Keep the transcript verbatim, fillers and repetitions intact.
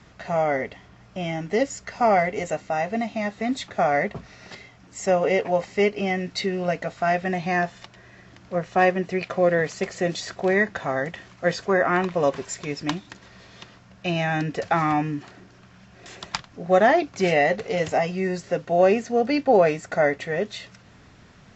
card, and this card is a five and a half inch card, so it will fit into like a five and a half or five and three quarter or six inch square card, or square envelope, excuse me. And um, what I did is I used the Boys Will Be Boys cartridge,